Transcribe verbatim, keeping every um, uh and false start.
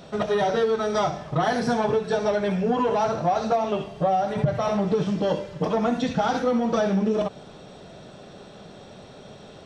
అదేవిధంగా రాయలసీమ అభివృద్ధి చెందాలని మూడు రాజధానులు అని పెట్టాలనే ఉద్దేశంతో ఒక మంచి కార్యక్రమంతో ఆయన ముందుకు